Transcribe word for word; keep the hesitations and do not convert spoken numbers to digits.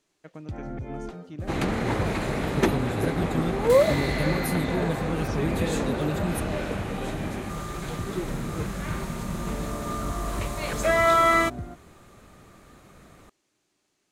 Cuando te sientes más tranquila.